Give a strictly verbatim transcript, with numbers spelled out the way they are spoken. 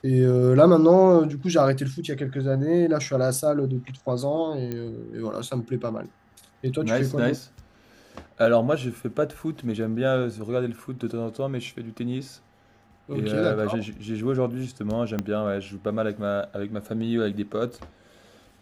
Et euh, là, maintenant, euh, du coup, j'ai arrêté le foot il y a quelques années. Là, je suis à la salle depuis trois ans et, euh, et voilà, ça me plaît pas mal. Et toi, tu fais Nice, quoi de beau? nice. Alors moi, je fais pas de foot, mais j'aime bien euh, regarder le foot de temps en temps, mais je fais du tennis. Et Ok, euh, bah, j'ai d'accord. j'ai joué aujourd'hui justement, j'aime bien, ouais, je joue pas mal avec ma, avec ma famille ou avec des potes.